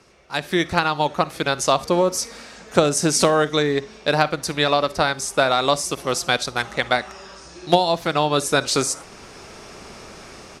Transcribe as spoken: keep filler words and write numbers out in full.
I feel kind of more confidence afterwards, because historically it happened to me a lot of times that I lost the first match and then came back more often almost than just